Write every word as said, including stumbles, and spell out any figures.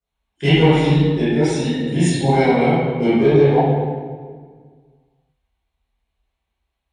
Ridolfi est ainsi vice-gouverneur de Benevent.